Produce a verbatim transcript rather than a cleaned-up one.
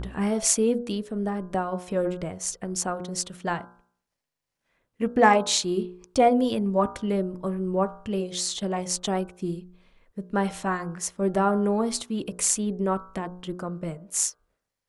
I have saved thee from that thou fearedest and soughtest to fly. Replied she, Tell me in what limb or in what place shall I strike thee with my fangs, for thou knowest we exceed not that recompense.